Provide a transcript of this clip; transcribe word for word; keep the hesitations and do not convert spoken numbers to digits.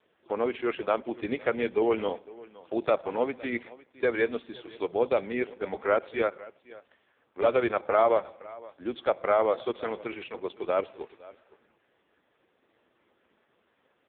ponovit ću još jedan put i nikad nije dovoljno puta ponoviti ih. Te vrijednosti su sloboda, mir, demokracija, vladavina prava, ljudska prava, socijalno-tržišno gospodarstvo.